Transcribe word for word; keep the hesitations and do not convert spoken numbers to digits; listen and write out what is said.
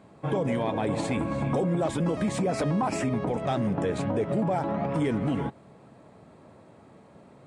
Antonio Amaizí, con las noticias más importantes de Cuba y el mundo.